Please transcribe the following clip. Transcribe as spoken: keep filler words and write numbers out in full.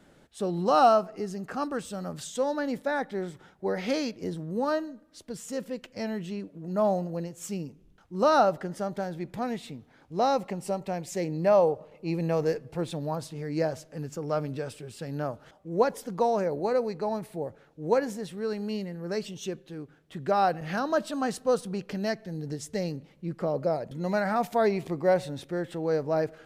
So love is encumbersome of so many factors, where hate is one specific energy known when it's seen. Love can sometimes be punishing. Love can sometimes say no, even though the person wants to hear yes, and it's a loving gesture to say no. What's the goal here? What are we going for? What does this really mean in relationship to, to God? And how much am I supposed to be connecting to this thing you call God? No matter how far you've progressed in a spiritual way of life,